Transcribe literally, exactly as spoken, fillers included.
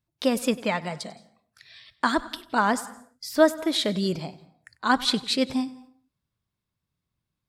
कैसे त्यागा जाए। आपके पास स्वस्थ शरीर है, आप शिक्षित हैं,